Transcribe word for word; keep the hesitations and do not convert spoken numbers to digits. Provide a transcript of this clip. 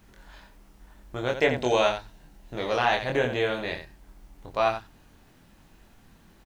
มึงก็เตรียมตัวหรือว่าไรแค่เดือนเดียวเนี่ยถูกปะ